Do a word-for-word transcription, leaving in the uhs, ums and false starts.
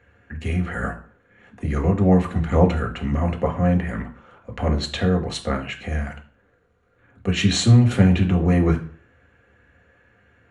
gave her, the yellow dwarf compelled her to mount behind him upon his terrible Spanish cat. But she soon fainted away with